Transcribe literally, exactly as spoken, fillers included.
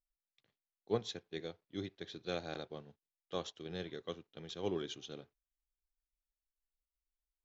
Kontserdiga juhitakse tähelepanu taastuvenergia kasutamise olulisusele.